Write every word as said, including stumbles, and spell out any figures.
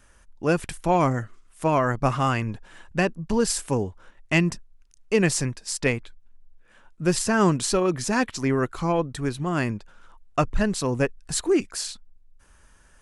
left far, far behind that blissful and innocent state. The sound so exactly recalled to his mind a pencil that squeaks.